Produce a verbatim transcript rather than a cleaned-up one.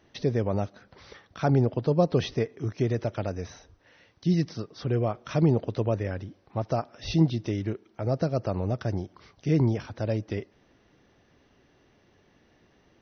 してではなく、神の言葉として受け入れたからです。事実、それは神の言葉であり、また信じているあなた方の中に現に働いて